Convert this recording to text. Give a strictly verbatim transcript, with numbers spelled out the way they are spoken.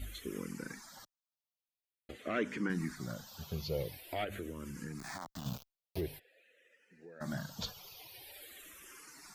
for one day. I commend you for that, because uh, I, for one, am happy with where I'm at.